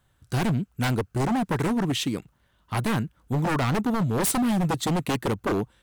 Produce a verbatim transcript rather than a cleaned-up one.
தரம் நாங்க பெருமைப்படுற ஒரு விஷயம். அதான் உங்களோட அனுபவம் மோசமா இருந்துச்சுன்னு கேக்குறப்போ